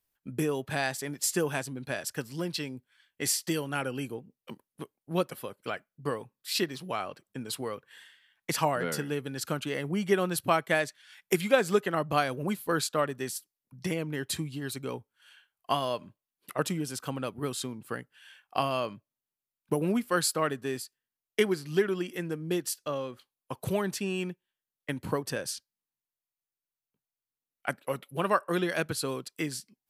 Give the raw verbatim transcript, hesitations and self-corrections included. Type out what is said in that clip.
bill passed, and it still hasn't been passed because lynching is still not illegal. What the fuck? Like, bro, shit is wild in this world. It's hard Very. to live in this country. And we get on this podcast. If you guys look in our bio, when we first started this damn near two years ago, um, our two years is coming up real soon, Frank. Um, but when we first started this, it was literally in the midst of a quarantine and protests. I, or one of our earlier episodes is